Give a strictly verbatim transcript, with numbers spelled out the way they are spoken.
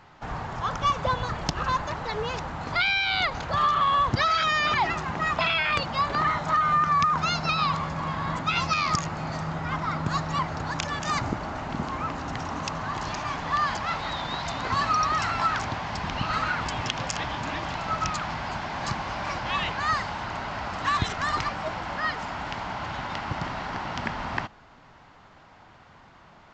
Oke, jangan mengatur kami. Eh, go! Hey! Hey, kenapa? Ini! Ini! Oke, oke, oke.